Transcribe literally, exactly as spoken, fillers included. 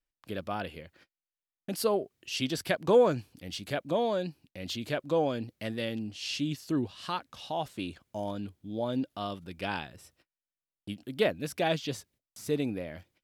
get up out of here. And so she just kept going, and she kept going, and she kept going, and then she threw hot coffee on one of the guys. He, again, this guy's just sitting there,